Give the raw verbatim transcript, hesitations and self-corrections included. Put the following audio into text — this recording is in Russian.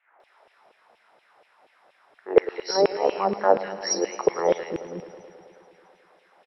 Лесные мотоциклы.